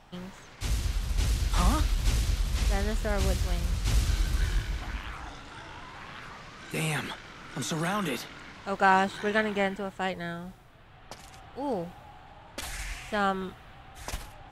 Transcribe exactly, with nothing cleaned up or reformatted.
Huh? Venusaur with wings. Damn, I'm surrounded. Oh gosh, we're gonna get into a fight now. Ooh. Some